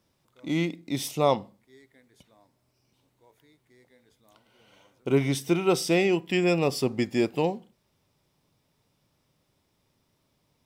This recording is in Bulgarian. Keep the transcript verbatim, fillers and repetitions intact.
и ислам. Регистрира се и отиде на събитието.